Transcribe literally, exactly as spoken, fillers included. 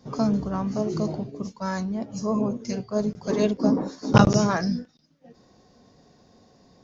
ubukangurambaga ku kurwanya ihohoterwa rikorerwa abana